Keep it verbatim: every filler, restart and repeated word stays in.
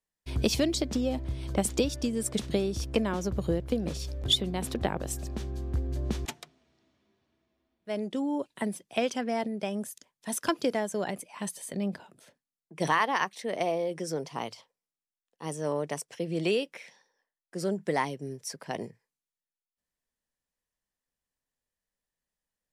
Ich wünsche dir, dass dich dieses Gespräch genauso berührt wie mich. Schön, dass du da bist. Wenn du ans Älterwerden denkst, was kommt dir da so als erstes in den Kopf? Gerade aktuell Gesundheit. Also das Privileg, gesund bleiben zu können.